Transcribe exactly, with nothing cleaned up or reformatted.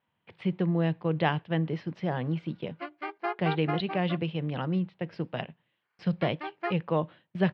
chci tomu jako dát ven ty sociální sítě. Každý mi říká, že bych je měla mít, tak super. Co teď? Jako za